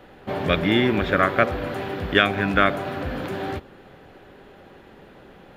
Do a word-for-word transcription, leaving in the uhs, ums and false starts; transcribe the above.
bagi masyarakat yang hendak